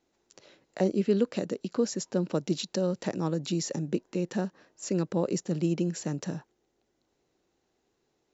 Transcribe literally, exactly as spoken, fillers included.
And if you look at the ecosystem for digital technologies and big data, Singapore is the leading centre.